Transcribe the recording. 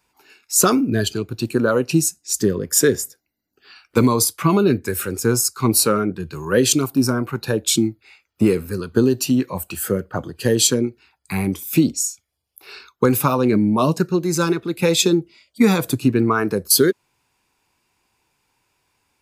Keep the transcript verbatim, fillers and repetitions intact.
Some national particularities still exist. The most prominent differences concern the duration of design protection, the availability of deferred publication, and fees. When filing a multiple design application, you have to keep in mind that certain